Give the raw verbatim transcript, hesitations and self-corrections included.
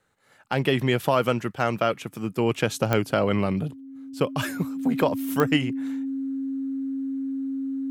and gave me a five hundred pounds voucher for the Dorchester Hotel in London. So we got free